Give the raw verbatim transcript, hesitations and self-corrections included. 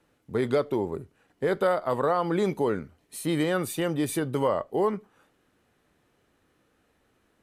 боеготовый. Это Авраам Линкольн, си ви эн семьдесят два. Он